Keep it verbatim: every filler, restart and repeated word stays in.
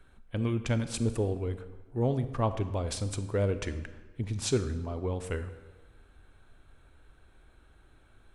and Lieutenant Smith Oldwick were only prompted by a sense of gratitude in considering my welfare.